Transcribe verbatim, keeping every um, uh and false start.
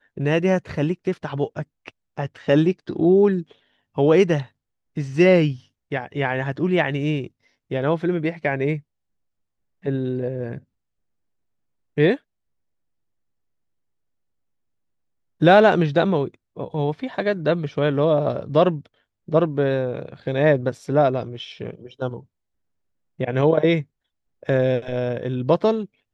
النهايه دي هتخليك تفتح بقك، هتخليك تقول هو ايه ده، ازاي؟ يع- يعني هتقول يعني ايه؟ يعني هو فيلم بيحكي عن ايه؟ ال ايه؟ لا لا مش دموي، هو في حاجات دم شويه، اللي هو ضرب، ضرب آه، خناقات، بس لا لا مش مش دموي. يعني هو ايه؟ آه البطل